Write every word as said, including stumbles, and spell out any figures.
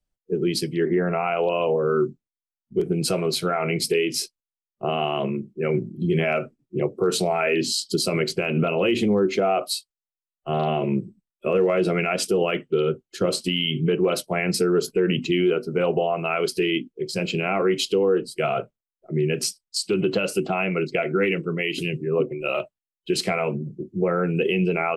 at least if you're here in Iowa or within some of the surrounding states. Um, you know, you can have, you know, personalized to some extent ventilation workshops. Um, otherwise, I mean, I still like the trusty Midwest Plan Service thirty-two that's available on the Iowa State Extension and Outreach store. It's got, I mean, it's stood the test of time, but it's got great information if you're looking to just kind of learn the ins and outs